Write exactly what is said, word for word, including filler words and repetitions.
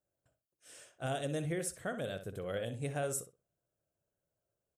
Uh, and then here's Kermit at the door, and he has